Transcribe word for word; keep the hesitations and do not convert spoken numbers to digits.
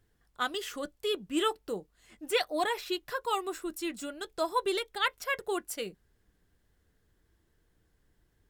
আমি সত্যিই বিরক্ত যে ওরা শিক্ষা কর্মসূচির জন্য তহবিলে কাটছাঁট করছে।